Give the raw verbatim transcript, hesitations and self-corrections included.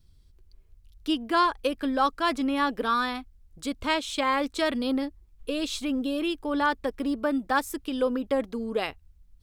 किग्गा, इक लौह्का जनेहा ग्रांऽ ऐ जित्थै शैल झरने न, एह् श्रृँगेरी कोला तकरीबन दस किलोमीटर दूर ऐ।